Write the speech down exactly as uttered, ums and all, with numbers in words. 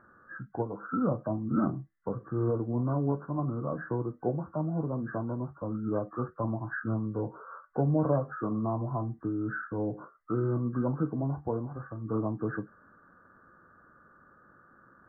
psicología también, porque de alguna u otra manera sobre cómo estamos organizando nuestra vida, qué estamos haciendo, cómo reaccionamos ante eso, eh, digamos que cómo nos podemos defender ante eso.